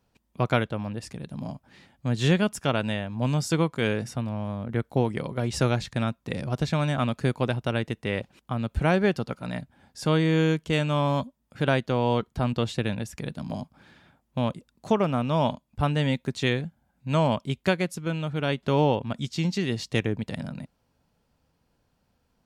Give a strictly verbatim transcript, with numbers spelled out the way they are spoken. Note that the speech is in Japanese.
わかると思うんですけれども、じゅうがつからねものすごくその旅行業が忙しくなって、私もねあの空港で働いてて、あのプライベートとかねそういう系のフライトを担当してるんですけれども、もうコロナのパンデミック中のいっかげつぶんのフライトを、まあ、いちにちでしてるみたいなね